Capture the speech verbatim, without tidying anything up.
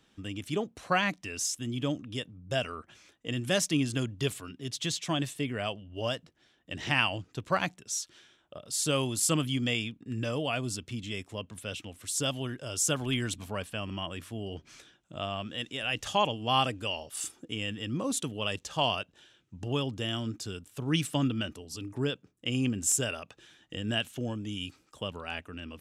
If you don't practice, then you don't get better. And investing is no different. It's just trying to figure out what and how to practice. Uh, so some of you may know I was a P G A club professional for several uh, several years before I found the Motley Fool. Um, and, and I taught a lot of golf. And, and most of what I taught boiled down to three fundamentals: and grip, aim, and setup. And that formed the clever acronym of